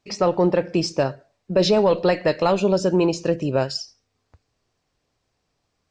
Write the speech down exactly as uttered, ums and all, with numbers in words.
Text del contractista: vegeu el plec de clàusules administratives.